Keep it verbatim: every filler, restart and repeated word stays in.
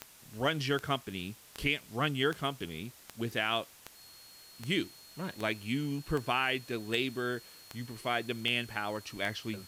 runs your company can't run your company without you. Right. Like, you provide the labor, you provide the manpower to actually